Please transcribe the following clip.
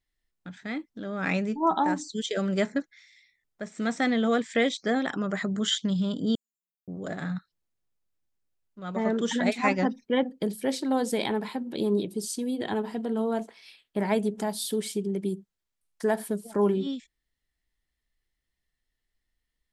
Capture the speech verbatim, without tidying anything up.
عارفاه اللي هو عادي اه بتاع اه. السوشي او متجفف. بس مثلا اللي هو الفريش ده لا، ما بحبوش نهائي، وما أم، بحطوش في انا اي مش عارفه حاجه. الفريد الفريش اللي هو زي انا بحب يعني في السيويد، انا بحب اللي هو العادي بتاع السوشي اللي بيتلف في لا رول. في